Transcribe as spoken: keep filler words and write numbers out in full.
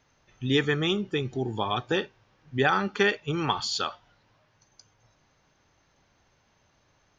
lievemente incurvate, bianche in massa.